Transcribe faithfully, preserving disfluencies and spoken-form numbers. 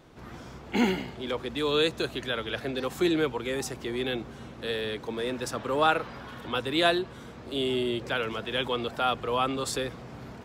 Y el objetivo de esto es que, claro, que la gente no filme, porque hay veces que vienen eh, comediantes a probar material y, claro, el material cuando está probándose